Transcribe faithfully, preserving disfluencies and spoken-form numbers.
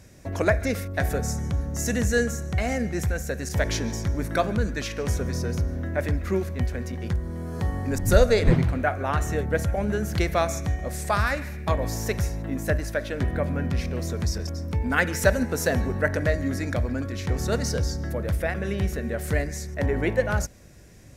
Collective efforts, citizens and business satisfactions with government digital services have improved in twenty eighteen. In a survey that we conducted last year, respondents gave us a five out of six in satisfaction with government digital services. ninety-seven percent would recommend using government digital services for their families and their friends, and they rated us